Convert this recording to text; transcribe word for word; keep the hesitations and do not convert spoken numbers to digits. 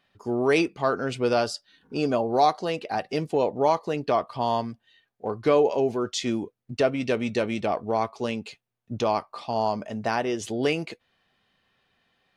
great partners with us. Email rocklink at info at rocklink dot com or go over to w w w dot rocklink dot com, and that is link